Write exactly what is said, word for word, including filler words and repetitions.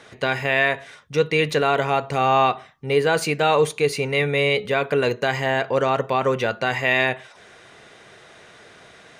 लगता है। जो तीर चला रहा था नेज़ा सीधा उसके सीने में जाकर लगता है और आर पार हो जाता है।